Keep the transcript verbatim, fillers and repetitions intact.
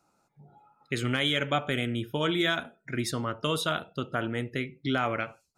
Es una hierba perennifolia, rizomatosa, totalmente glabra.